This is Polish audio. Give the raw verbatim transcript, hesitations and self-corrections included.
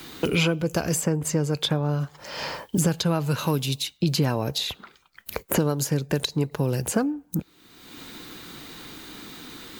żeby ta esencja zaczęła, zaczęła wychodzić i działać. Co wam serdecznie polecam.